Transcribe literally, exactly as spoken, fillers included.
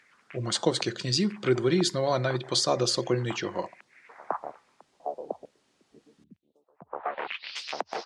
У московських князів при дворі існувала навіть посада сокольничого.